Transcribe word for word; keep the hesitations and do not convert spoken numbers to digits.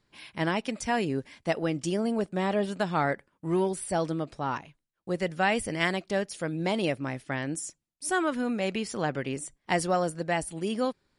And I can tell you that when dealing with matters of the heart, rules seldom apply. With advice and anecdotes from many of my friends, some of whom may be celebrities, as well as the best legal,